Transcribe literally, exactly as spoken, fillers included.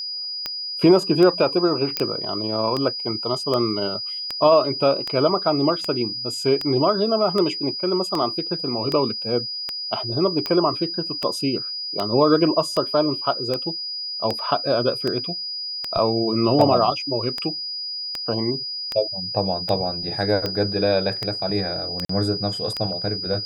في ناس كتيرة بتعتبر غير كده. يعني اقول لك انت مثلا، اه انت كلامك عن نيمار سليم، بس نيمار هنا بقى احنا مش بنتكلم مثلا عن فكرة الموهبة والاجتهاد، احنا هنا بنتكلم عن فكرة التقصير. يعني هو الراجل قصر فعلا في حق ذاته، او في حق اداء فرقته، او ان هو ما طبعا رعاش موهبته. فاهمني؟ طبعا طبعا طبعا، دي حاجة بجد لا لا خلاف عليها، ونيمار ذات نفسه أصلا معترف بده.